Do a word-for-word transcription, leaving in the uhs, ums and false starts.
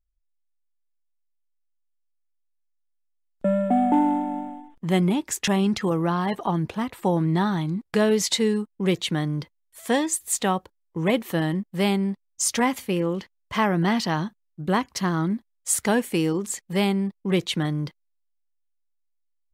The next train to arrive on platform nine goes to Richmond. First stop Redfern, then Strathfield, Parramatta, Blacktown, Schofields, then Richmond.